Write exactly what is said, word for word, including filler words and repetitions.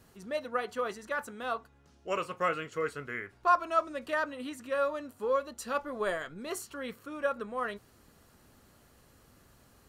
He's made the right choice. He's got some milk. What a surprising choice indeed. Popping open the cabinet, he's going for the Tupperware. Mystery food of the morning.